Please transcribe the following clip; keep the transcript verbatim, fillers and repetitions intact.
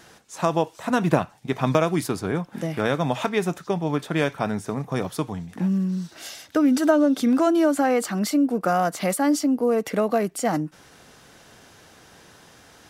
사법 탄압이다. 이게 반발하고 있어서요. 네. 여야가 뭐 합의해서 특검법을 처리할 가능성은 거의 없어 보입니다. 음, 또 민주당은 김건희 여사의 장신구가 재산 신고에 들어가 있지 않